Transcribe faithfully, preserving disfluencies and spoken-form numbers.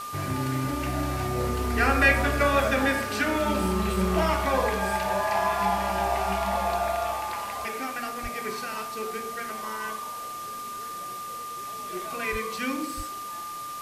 Y'all make some noise to Miss Jules Sparkles. Hey, coming, I want to give a shout out to a good friend of mine. We played in Juice.